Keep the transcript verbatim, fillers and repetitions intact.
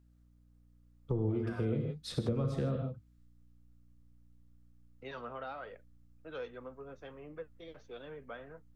Uy, ¿qué? Eso es demasiado. Y no mejoraba ya. Entonces yo me puse a hacer mis investigaciones, mis vainas,